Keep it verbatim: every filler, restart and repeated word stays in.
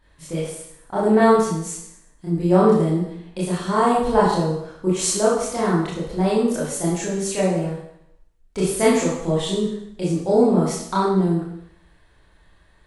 This are the mountains, and beyond them is a high plateau which slopes down to the plains of Central Australia. This central portion is almost unknown.